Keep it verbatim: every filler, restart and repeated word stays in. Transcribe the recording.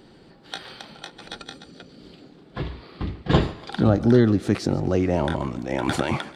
They're like literally fixing to lay down on the damn thing.